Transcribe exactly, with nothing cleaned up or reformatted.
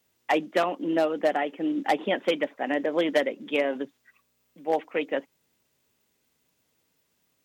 I don't know that I can, I can't say definitively that it gives Wolf Creek a